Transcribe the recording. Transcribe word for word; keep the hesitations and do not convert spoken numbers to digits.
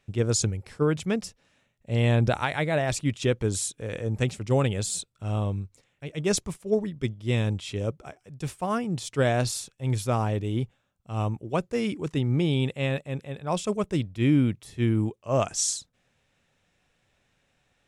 give us some encouragement. And I, I got to ask you, Chip, is, and thanks for joining us. Um, I, I guess before we begin, Chip, define stress, anxiety, um, what they what they mean, and, and, and also what they do to us.